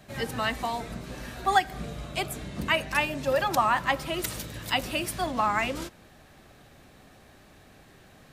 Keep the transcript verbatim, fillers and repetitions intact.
It's my fault. But like, it's, I, I enjoyed a lot. I taste, I taste the lime.